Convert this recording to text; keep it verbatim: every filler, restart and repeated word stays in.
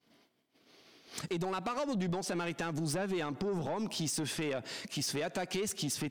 Et dans la parabole du bon samaritain, vous avez un pauvre homme qui se fait, qui se fait attaquer, qui se fait